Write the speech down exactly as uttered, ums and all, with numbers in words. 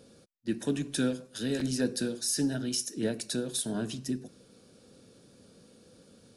Des producteurs, réalisateurs, scénaristes et acteurs sont invités pour